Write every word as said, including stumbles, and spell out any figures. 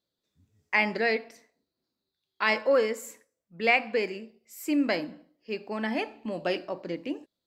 Android, आय O S, blackberry, सिम्बाइन हे कोण आहेत? Mobile operating